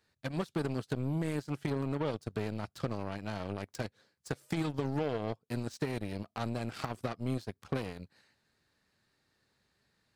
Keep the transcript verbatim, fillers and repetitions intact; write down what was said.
It must be the most amazing feeling in the world to be in that tunnel right now, like to to feel the roar in the stadium and then have that music playing.